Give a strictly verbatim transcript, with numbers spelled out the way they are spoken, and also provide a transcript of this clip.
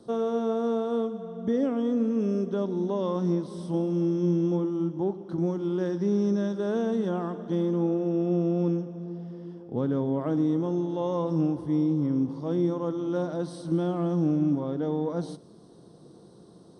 عند الله الصم البكم الذين لا يعقلون ولو علم الله فيهم خيرا لأسمعهم ولو أسمعهم